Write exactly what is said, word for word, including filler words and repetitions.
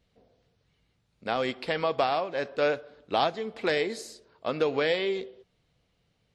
Now it came about at the lodging place on the way